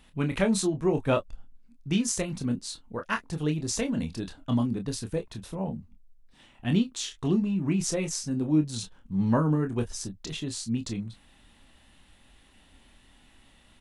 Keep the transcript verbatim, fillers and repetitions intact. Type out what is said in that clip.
When the council broke up, these sentiments were actively disseminated among the disaffected throng, and each gloomy recess in the woods murmured with seditious meetings.